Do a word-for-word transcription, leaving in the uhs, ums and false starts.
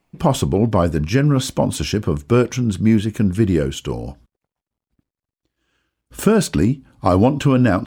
Possible by the generous sponsorship of Bertrand's Music and Video Store. Firstly, I want to announce